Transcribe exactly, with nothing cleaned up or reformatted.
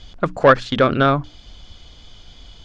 Of course you don't know.